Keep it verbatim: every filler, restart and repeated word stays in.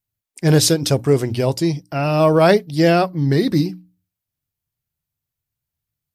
Innocent until proven guilty. All right. Yeah, maybe.